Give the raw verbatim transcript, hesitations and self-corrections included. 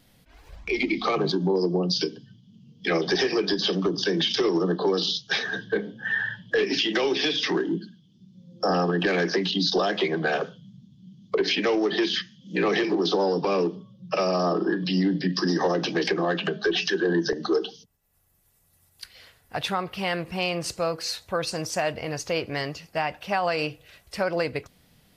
he, he commented more than once that, you know, that Hitler did some good things too. And of course, if you know history, um, again, I think he's lacking in that. But if you know what his, you know, Hitler was all about, uh, it'd be, it'd be pretty hard to make an argument that he did anything good. A Trump campaign spokesperson said in a statement that Kelly totally